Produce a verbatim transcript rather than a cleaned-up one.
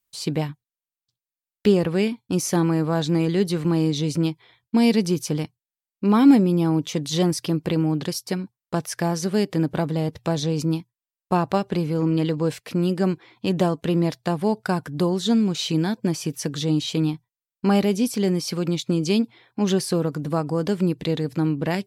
себя. Первые и самые важные люди в моей жизни — мои родители. Мама меня учит женским премудростям, подсказывает и направляет по жизни. Папа привил мне любовь к книгам и дал пример того, как должен мужчина относиться к женщине. Мои родители на сегодняшний день уже сорок два года в непрерывном браке